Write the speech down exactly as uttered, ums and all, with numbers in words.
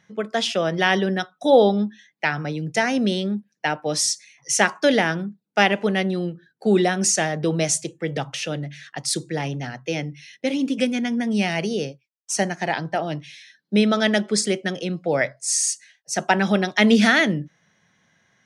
importasyon, lalo na kung tama yung timing, tapos sakto lang para punan yung kulang sa domestic production at supply natin. Pero hindi ganyan ang nangyari eh sa nakaraang taon. May mga nagpuslit ng imports sa panahon ng anihan.